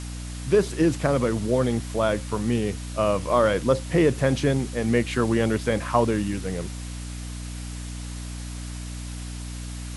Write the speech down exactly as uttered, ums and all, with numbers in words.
this is kind of a warning flag for me of, all right, let's pay attention and make sure we understand how they're using them.